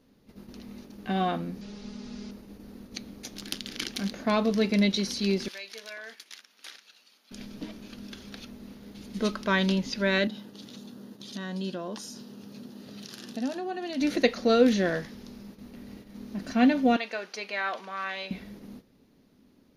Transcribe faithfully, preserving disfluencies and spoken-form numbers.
Um, I'm probably going to just use regular bookbinding thread and needles. I don't know what I'm going to do for the closure. I kind of want to go dig out my